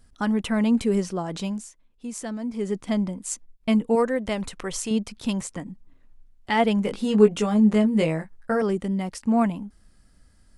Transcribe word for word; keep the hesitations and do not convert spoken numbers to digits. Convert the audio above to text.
On returning to his lodgings, he summoned his attendants and ordered them to proceed to Kingston, adding that he would join them there early the next morning.